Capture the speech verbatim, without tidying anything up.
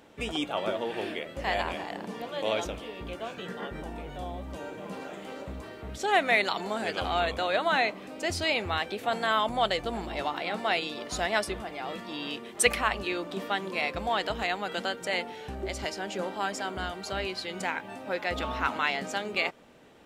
啲意頭係好好嘅。係啦係啦。咁你諗住幾多年內鋪幾多個咁？真係未諗啊！其實我哋都因為即係雖然話結婚啦，咁我哋都唔係話因為想有小朋友而即刻要結婚嘅。咁我哋都係因為覺得即係一齊相處好開心啦，咁所以選擇去繼續行埋人生嘅。